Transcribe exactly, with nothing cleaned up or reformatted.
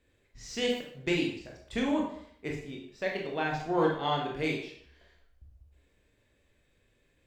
Sith base. That's two. It's the second to last word on the page.